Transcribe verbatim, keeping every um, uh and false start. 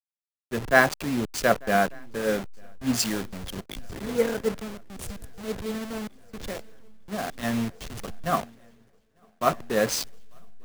the faster you accept that, the easier things will be for you. Yeah, the darkness. Maybe I don't. Yeah, and she's like, no, fuck this.